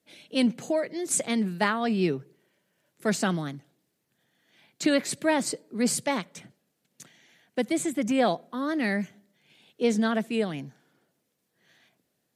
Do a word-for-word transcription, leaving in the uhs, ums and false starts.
importance and value for someone, to express respect. But this is the deal. Honor is not a feeling.